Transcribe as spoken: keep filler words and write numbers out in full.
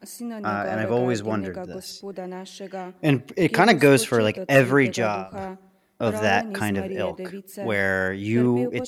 Uh, and I've always wondered this. And it kind of goes for like every job of that kind of ilk, where you, it's